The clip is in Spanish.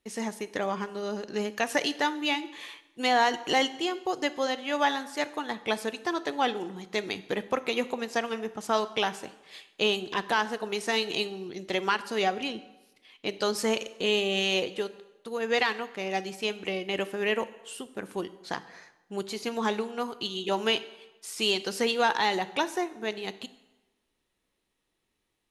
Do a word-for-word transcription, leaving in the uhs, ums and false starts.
Ese es así, trabajando de- desde casa y también me da el, la- el tiempo de poder yo balancear con las clases. Ahorita no tengo alumnos este mes, pero es porque ellos comenzaron el mes pasado clases. En, acá se comienza en, en- entre marzo y abril. Entonces, eh, yo tuve verano, que era diciembre, enero, febrero, súper full. O sea, muchísimos alumnos y yo me, sí, entonces iba a las clases, venía aquí.